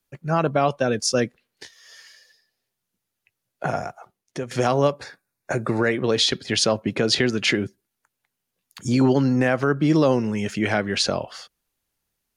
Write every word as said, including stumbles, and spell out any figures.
like not about that. It's like uh, develop a great relationship with yourself, because here's the truth. You will never be lonely if you have yourself.